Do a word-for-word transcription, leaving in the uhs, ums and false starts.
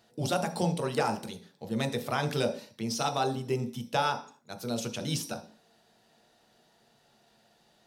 usata contro gli altri. Ovviamente Frankl pensava all'identità nazionalsocialista.